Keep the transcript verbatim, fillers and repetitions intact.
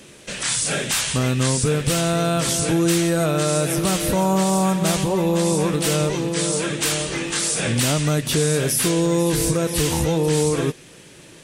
منو ببخش بوی از وفا نبردم، نمک سفرت خورد